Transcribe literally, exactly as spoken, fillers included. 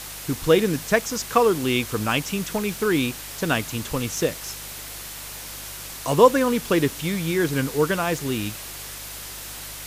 who played in the Texas Colored League from nineteen twenty-three to nineteen twenty-six. Although they only played a few years in an organized league,